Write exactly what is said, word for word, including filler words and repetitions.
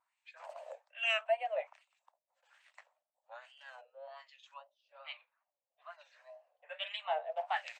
Le bagadre. Mana lo anjir semua. Nih, gimana sih? Kita berlima, ada empat ya.